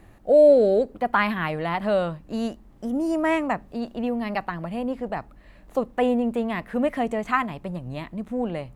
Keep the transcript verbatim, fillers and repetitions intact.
โอ้จะตายหายอยู่แล้วเธออีอีนี่แม่งแบบอีดีลงานกับต่างประเทศนี่คือแบบสุดตีนจริงๆอ่ะคือไม่เคยเจอชาติไหนเป็นอย่างเงี้ยนี่พูดเลย